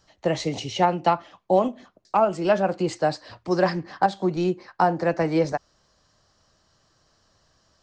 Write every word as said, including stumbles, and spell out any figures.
tres-cents seixanta, on els i les artistes podran escollir entre tallers de